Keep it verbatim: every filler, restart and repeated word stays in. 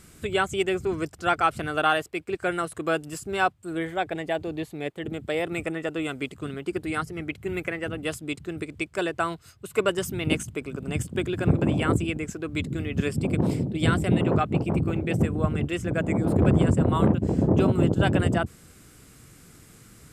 तो यहाँ से ये देख सकते हो विथड्रा का ऑप्शन नजर आ रहा है, इस पर क्लिक करना। उसके बाद जिसमें आप विथड्रा करना चाहते हो जिस मेथड में पेयर में करना चाहते हो या बिटकॉइन में, ठीक है। तो यहाँ से मैं बिटकॉइन में करना चाहता हूँ, जस्ट बिटकॉइन पे टिक कर लेता हूँ। उसके बाद जस्ट मैं नेक्स्ट पे क्लिक करता हूँ। नेक्स्ट पे क्लिक करने के बाद यहाँ से ये देख सकते हो बिटकॉइन एड्रेस, ठीक है। तो यहाँ से हमने जो कॉपी की थी कोइन बेस से वो हम एड्रेस लगा देंगे। उसके बाद यहाँ से अमाउंट जो हम विथड्रा करना चाहते